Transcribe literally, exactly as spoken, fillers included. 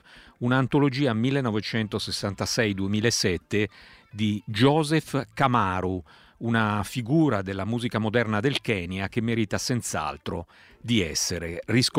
un'antologia millenovecentosessantasei duemilasette di Joseph Kamaru, una figura della musica moderna del Kenya che merita senz'altro di essere riscoperta.